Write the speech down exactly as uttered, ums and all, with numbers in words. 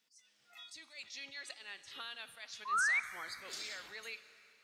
two great juniors and a ton of freshmen and sophomores, but we are really